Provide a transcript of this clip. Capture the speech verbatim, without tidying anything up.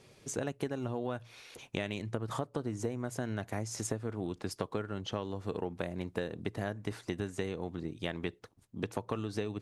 اسالك كده اللي هو يعني انت بتخطط ازاي مثلا انك عايز تسافر وتستقر ان شاء الله في اوروبا؟ يعني انت بتهدف لده ازاي، او بت- يعني بت بتفكر له ازاي